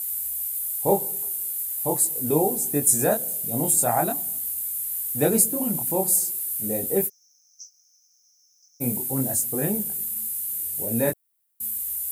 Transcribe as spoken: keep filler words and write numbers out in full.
هوك هوكس لو ستيتس ذات ينص على the restoring force اللي هي ال F on a spring والتي